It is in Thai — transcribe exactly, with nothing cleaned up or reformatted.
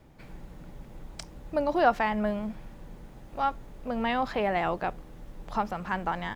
มึงก็คุยกับแฟนมึงว่ามึงไม่โอเคแล้วกับความสัมพันธ์ตอนเนี้ย